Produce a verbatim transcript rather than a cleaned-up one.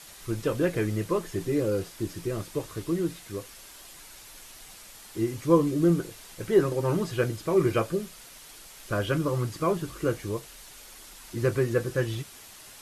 Faut se dire bien qu'à une époque, c'était euh, c'était un sport très connu aussi, tu vois. Et tu vois, ou même... Et puis, il y a des endroits dans le monde, c'est jamais disparu. Le Japon, ça a jamais vraiment disparu, ce truc-là, tu vois. Ils appellent, ils appellent ça J.